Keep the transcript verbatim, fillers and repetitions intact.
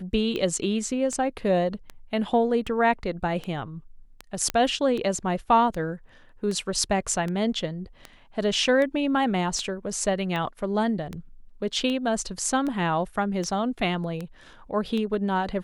be as easy as I could and wholly directed by him, especially as my father, whose respects I mentioned, had assured me my master was setting out for London, which he must have somehow from his own family, or he would not have